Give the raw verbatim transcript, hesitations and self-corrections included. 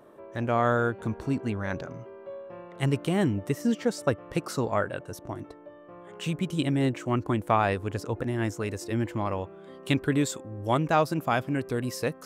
and are completely random. And again, this is just like pixel art at this point. G P T Image one point five, which is OpenAI's latest image model, can produce one thousand five hundred thirty-six